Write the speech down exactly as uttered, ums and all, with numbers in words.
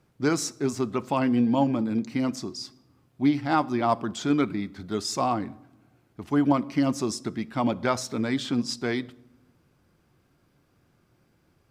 This is a defining moment in Kansas. We have the opportunity to decide if we want Kansas to become a destination state